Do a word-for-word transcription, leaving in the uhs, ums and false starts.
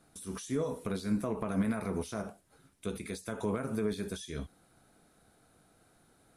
La construcció presenta el parament arrebossat, tot i que està cobert de vegetació.